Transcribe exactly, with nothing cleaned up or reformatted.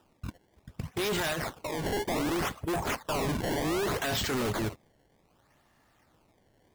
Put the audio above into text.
He has also published books on Chinese astrology.